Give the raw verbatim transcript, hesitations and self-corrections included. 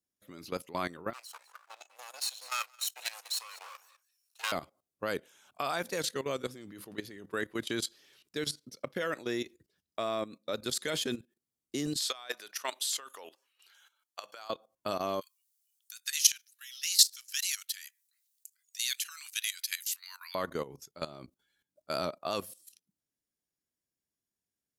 documents left lying around somewhere. No, this is not spitting on the sidewalk. Yeah, right. Uh, I have to ask another thing before we take a break, which is there's apparently um, a discussion inside the Trump circle about uh, that they should release the videotape, the internal videotapes from Mar-a-Lago um, uh, of